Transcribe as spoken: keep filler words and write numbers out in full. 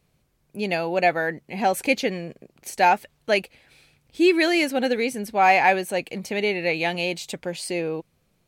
you know, whatever, Hell's Kitchen stuff. Like, he really is one of the reasons why I was, like, intimidated at a young age to pursue